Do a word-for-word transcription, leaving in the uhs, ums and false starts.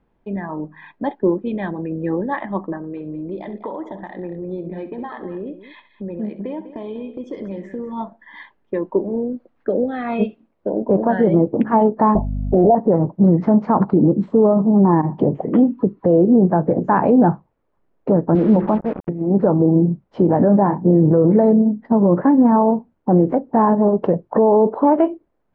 Khi nào bất cứ khi nào mà mình nhớ lại hoặc là mình mình đi ăn cỗ chẳng hạn, mình nhìn thấy cái bạn ấy mình lại tiếc cái cái chuyện ngày xưa, kiểu cũng cũng hay, cũng Cái cũng quan điểm ấy. này cũng hay ta. Đấy là kiểu mình trân trọng kỷ niệm xưa nhưng mà kiểu cũng thực tế nhìn vào hiện tại ấy nhở. Kiểu có những mối quan hệ như kiểu mình chỉ là đơn giản mình lớn lên theo hướng khác nhau và mình tách ra thôi, kiểu grow apart ấy.